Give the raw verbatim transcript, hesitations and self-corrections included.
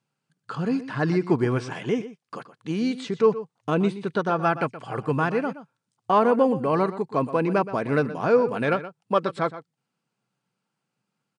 खरै थालिएको व्यवसायले कति छिटो अनिश्चितताबाट फड्को मारेर अरबौं डलरको कम्पनीमा परिणत भयो भनेर म त छक।